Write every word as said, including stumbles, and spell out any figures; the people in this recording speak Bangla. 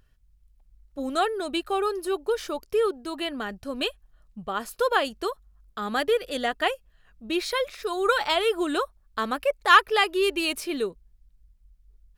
পুনর্নবীকরণযোগ্য শক্তি উদ্যোগের মাধ্যমে বাস্তবায়িত আমাদের এলাকায় বিশাল সৌর অ্যারেগুলো আমাকে তাক লাগিয়ে দিয়েছিল।